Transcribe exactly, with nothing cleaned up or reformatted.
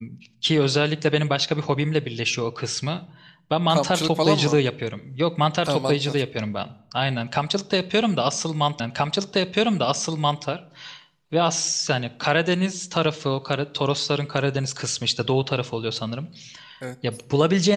Ki özellikle benim başka bir hobimle birleşiyor o kısmı. Ben mantar Kampçılık falan toplayıcılığı mı? yapıyorum. Yok, mantar Ha, toplayıcılığı mantar. yapıyorum ben. Aynen. Kampçılık da yapıyorum da asıl mantar. Kampçılık da yapıyorum da asıl mantar. Ve as yani Karadeniz tarafı, o Kara- Torosların Karadeniz kısmı işte doğu tarafı oluyor sanırım. Evet. Ya bulabileceğin